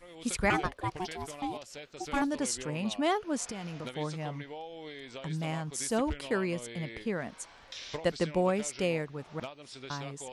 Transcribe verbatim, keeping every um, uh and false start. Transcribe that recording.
His grandma quickly found that a strange man was standing before him, a man so curious in appearance that the boy stared with red eyes.